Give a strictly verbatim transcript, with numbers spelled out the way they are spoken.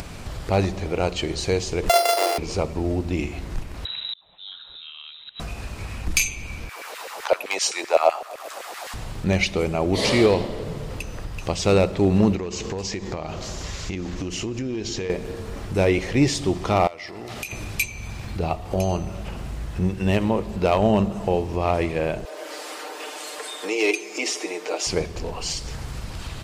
Pazite, braćo i sestre, zabludi. Kad misli da nešto je naučio, pa sada tu mudrost prosipa i usuđuju se da i Hristu kažu da on ne mo, da on ovaj nije istinita svetlost.